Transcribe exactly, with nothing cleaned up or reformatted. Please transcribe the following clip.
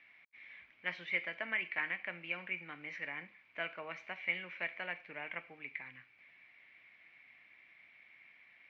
La societat americana canvia a un ritme més gran del que ho està fent l'oferta electoral republicana.